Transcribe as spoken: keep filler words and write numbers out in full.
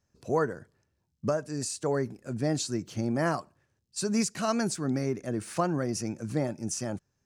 Porter. But this story eventually came out. So these comments were made at a fundraising event in San Francisco.